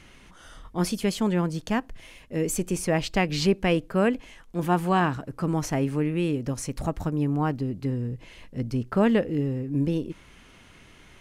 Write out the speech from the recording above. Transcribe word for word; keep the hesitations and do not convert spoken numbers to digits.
En situation de handicap, euh, c'était ce hashtag J'ai pas école. On va voir comment ça a évolué dans ces trois premiers mois de, de, d'école, euh, mais...